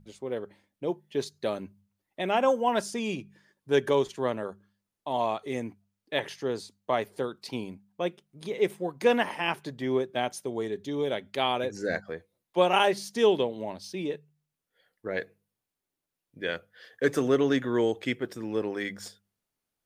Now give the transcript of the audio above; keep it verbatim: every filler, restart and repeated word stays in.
just whatever. Nope, just done. And I don't want to see the Ghost Runner uh, in extras by thirteen. Like, if we're gonna have to do it, that's the way to do it. I got it. Exactly. But I still don't want to see it. Right. Yeah. It's a Little League rule. Keep it to the Little Leagues.